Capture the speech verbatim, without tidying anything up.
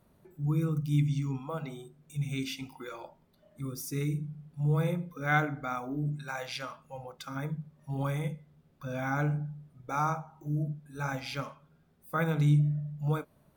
will give you money in Haitian Creole. You will say, Mwen pral ba ou l'argent. One more time. Mwen pral ba ou l'argent. Finally, Mwen